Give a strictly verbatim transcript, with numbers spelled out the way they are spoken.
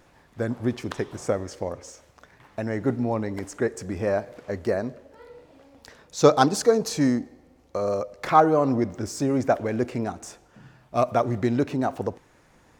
then Rich will take the service for us. Anyway, good morning. It's great to be here again. So I'm just going to uh, carry on with the series that we're looking at, uh, that we've been looking at for the